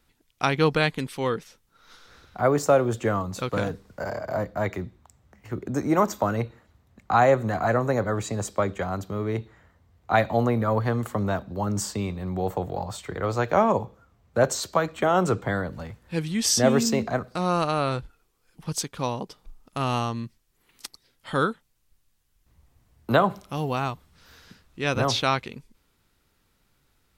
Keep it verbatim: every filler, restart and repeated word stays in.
I go back and forth. I always thought it was Jones, okay. but I, I could... You know what's funny? I have ne- I don't think I've ever seen a Spike Jonze movie. I only know him from that one scene in Wolf of Wall Street. I was like, oh, that's Spike Jonze apparently. Have you seen... Never seen... I don't, uh, what's it called? Um, Her? No. Oh, wow. Yeah, that's no. shocking.